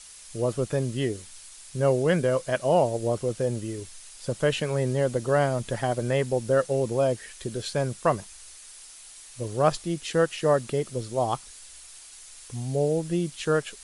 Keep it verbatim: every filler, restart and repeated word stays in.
was within view. No window at all was within view, sufficiently near the ground to have enabled their old legs to descend from it. The rusty churchyard gate was locked. The moldy church